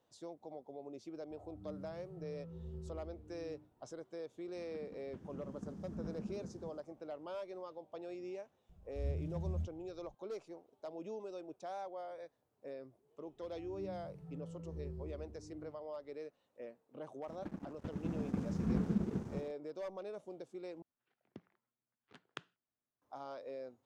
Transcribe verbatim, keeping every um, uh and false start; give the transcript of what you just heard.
Como, como municipio también junto al D A E M de solamente hacer este desfile eh, con los representantes del ejército, con la gente de la Armada que nos acompañó hoy día eh, y no con nuestros niños de los colegios. Está muy húmedo, hay mucha agua, eh, eh, producto de la lluvia y nosotros eh, obviamente siempre vamos a querer eh, resguardar a nuestros niños y niñas. Así que eh, de todas maneras fue un desfile a, eh,